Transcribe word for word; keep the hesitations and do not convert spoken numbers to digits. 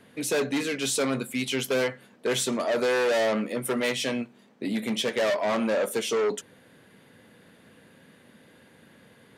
Like I said, these are just some of the features there. There's some other um, information that you can check out on the official